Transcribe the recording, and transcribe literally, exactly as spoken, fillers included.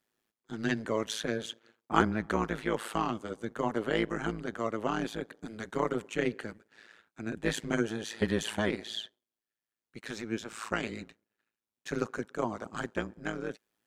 And then God says, I'm the God of your father, the God of Abraham, the God of Isaac, and the God of Jacob. And at this Moses hid his face because he was afraid to look at God. I don't know that